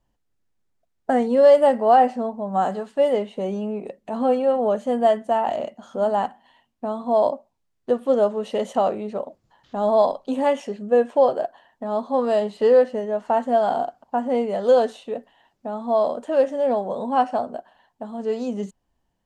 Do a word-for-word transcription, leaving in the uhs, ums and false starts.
嗯，因为在国外生活嘛，就非得学英语。然后因为我现在在荷兰，然后就不得不学小语种。然后一开始是被迫的，然后后面学着学着发现了发现一点乐趣，然后特别是那种文化上的，然后就一直。